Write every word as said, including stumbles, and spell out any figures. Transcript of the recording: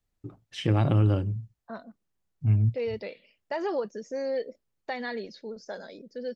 雪兰莪人。嗯，嗯，对对对，但是我只是在那里出生而已，就是